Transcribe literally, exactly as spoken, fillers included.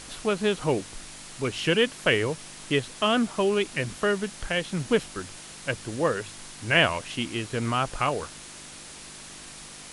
This was his hope, but should it fail, his unholy and fervid passion whispered, at the worst, now she is in my power.